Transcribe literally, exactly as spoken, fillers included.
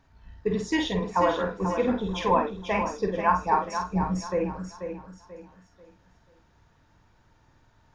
The decision, however, was given to Choi thanks to the knockouts in his favor.